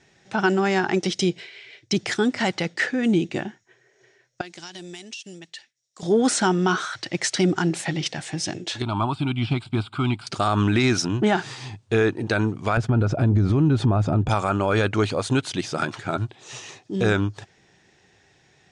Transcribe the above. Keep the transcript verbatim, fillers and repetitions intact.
Paranoia eigentlich die, die Krankheit der Könige, weil gerade Menschen mit großer Macht extrem anfällig dafür sind. Genau, man muss ja nur die Shakespeares Königsdramen lesen, ja. äh, dann weiß man, dass ein gesundes Maß an Paranoia durchaus nützlich sein kann. Mhm. Ähm,